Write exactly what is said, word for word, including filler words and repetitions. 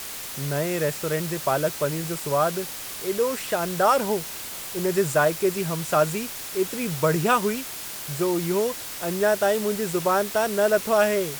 नएं रेस्टोरेंट जे पालक पनीर जो सुवादु एॾो शानदार हो। इन जे ज़ाइक़े जी हमसाज़ी एतिरी बढ़िया हुई, जो इहो अञा ताईं मुंहिंजी ज़ुबान तां न लथो आहे।